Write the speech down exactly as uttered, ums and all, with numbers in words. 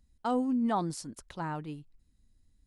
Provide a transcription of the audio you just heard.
"Oh, nonsense, Cloudy."